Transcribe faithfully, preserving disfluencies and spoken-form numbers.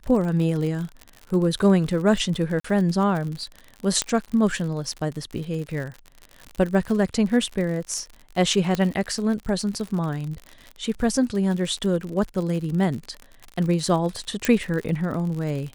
Poor Amelia, who was going to rush into her friend's arms, was struck motionless by this behaviour, but recollecting her spirits, as she had an excellent presence of mind, she presently understood what the lady meant, and resolved to treat her in her own way.